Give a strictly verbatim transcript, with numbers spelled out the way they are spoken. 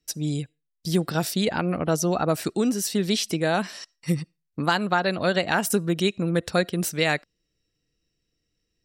wie Biografie an oder so, aber für uns ist viel wichtiger, wann war denn eure erste Begegnung mit Tolkiens Werk?